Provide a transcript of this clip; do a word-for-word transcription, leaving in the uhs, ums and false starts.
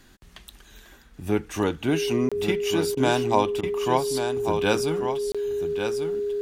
The tradition teaches men how to cross the desert